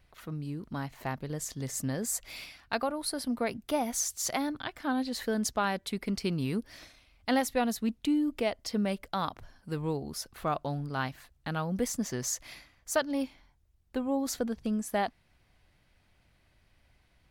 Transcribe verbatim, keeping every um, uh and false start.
from you, my fabulous listeners. I got also some great guests, and I kind of just feel inspired to continue. And let's be honest, we do get to make up the rules for our own life and our own businesses. Certainly, the rules for the things that